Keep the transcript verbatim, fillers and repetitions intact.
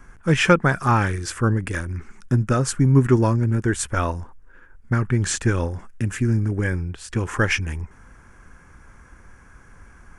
I shut my eyes firm again, and thus we moved along another spell, mounting still and feeling the wind still freshening.